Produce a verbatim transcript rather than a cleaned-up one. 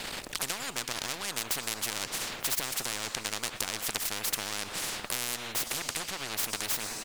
And I remember I went into Ninja just after they opened, and I met Dave for the first time, and he, he probably listen to this and